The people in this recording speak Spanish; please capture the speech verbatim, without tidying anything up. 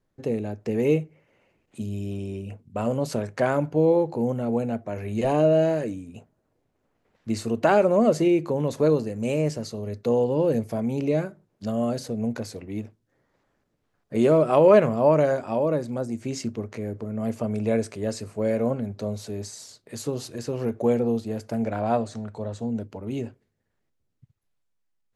de la T V y vámonos al campo con una buena parrillada y disfrutar, ¿no? Así con unos juegos de mesa, sobre todo en familia. No, eso nunca se olvida. Y yo, ah, bueno, ahora, ahora es más difícil porque, bueno, hay familiares que ya se fueron, entonces esos, esos recuerdos ya están grabados en el corazón de por vida.